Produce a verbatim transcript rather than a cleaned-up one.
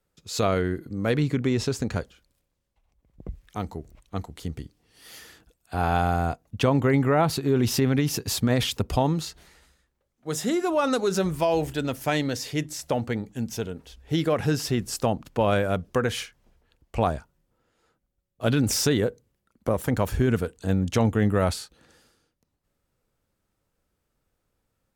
So maybe he could be assistant coach. Uncle, Uncle Kempi. Uh, John Greengrass, early seventies, smashed the Poms. Was he the one that was involved in the famous head stomping incident? He got his head stomped by a British player. I didn't see it, but I think I've heard of it. And John Greengrass